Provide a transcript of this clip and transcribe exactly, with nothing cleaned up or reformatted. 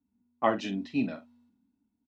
Argentina.